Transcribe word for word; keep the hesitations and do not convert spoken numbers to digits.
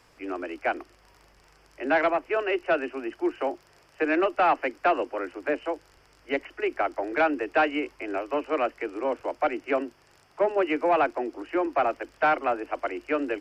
latinoamericano. En la grabación hecha de su discurso se le nota afectado por el suceso y explica con gran detalle, en las dos horas que duró su aparición, cómo llegó a la conclusión para aceptar la desaparición del